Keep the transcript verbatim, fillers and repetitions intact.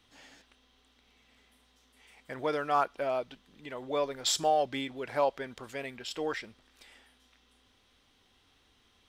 and whether or not uh, you know, welding a small bead would help in preventing distortion.